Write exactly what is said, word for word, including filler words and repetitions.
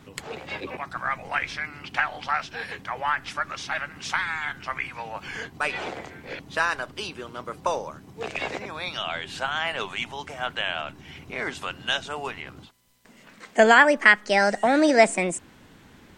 The Book of Revelations tells us to watch for the seven signs of evil. Wait, sign of evil number four. Continuing our sign of evil countdown, here's Vanessa Williams. The Lollipop Guild only listens